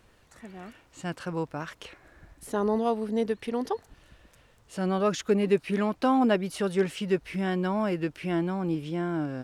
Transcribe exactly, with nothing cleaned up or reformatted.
Très bien. C'est un très beau parc. C'est un endroit où vous venez depuis longtemps ? C'est un endroit que je connais depuis longtemps. On habite sur Diolfi depuis un an et depuis un an on y vient euh,